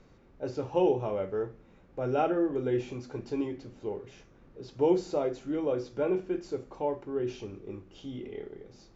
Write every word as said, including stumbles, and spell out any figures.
As a whole, however, bilateral relations continue to flourish, as both sides realize benefits of cooperation in key areas.